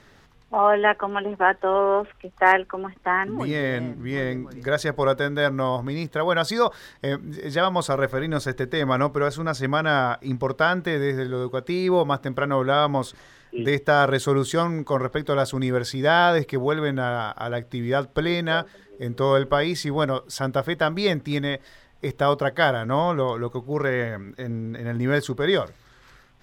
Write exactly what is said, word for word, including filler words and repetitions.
Hola, ¿cómo les va a todos? ¿Qué tal? ¿Cómo están? Muy bien, bien. bien. Gracias por atendernos, ministra. Bueno, ha sido, eh, ya vamos a referirnos a este tema, ¿no? Pero es una semana importante desde lo educativo. Más temprano hablábamos sí. de esta resolución con respecto a las universidades que vuelven a, a la actividad plena en todo el país. Y bueno, Santa Fe también tiene esta otra cara, ¿no? Lo, lo que ocurre en, en el nivel superior.